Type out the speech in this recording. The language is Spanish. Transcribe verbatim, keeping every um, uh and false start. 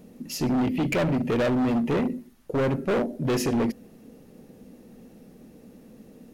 significa literalmente cuerpo de selección.